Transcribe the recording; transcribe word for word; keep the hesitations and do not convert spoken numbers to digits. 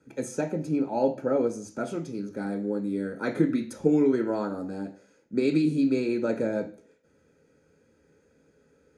a second team All-Pro as a special teams guy one year. I could be totally wrong on that. Maybe he made like a